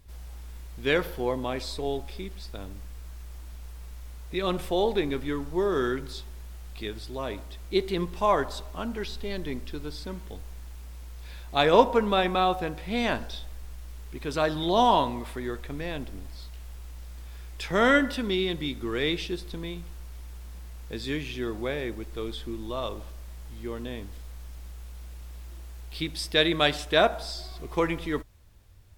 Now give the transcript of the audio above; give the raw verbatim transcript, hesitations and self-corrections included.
Therefore my soul keeps them. The unfolding of your words gives light. It imparts understanding to the simple. I open my mouth and pant, because I long for your commandments. Turn to me and be gracious to me, as is your way with those who love your name. Keep steady my steps according to your